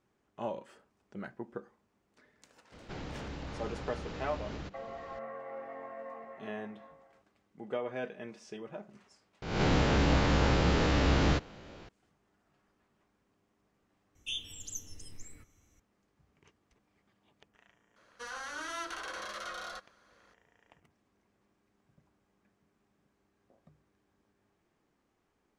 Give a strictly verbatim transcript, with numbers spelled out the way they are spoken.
of the MacBook Pro. So I'll just press the power button and we'll go ahead and see what happens.